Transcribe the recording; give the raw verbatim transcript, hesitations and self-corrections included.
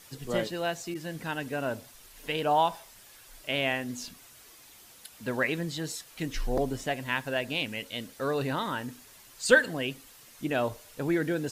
potentially right. last season kind of going to fade off. And the Ravens just controlled the second half of that game. And, and early on, certainly, you know, if we were doing this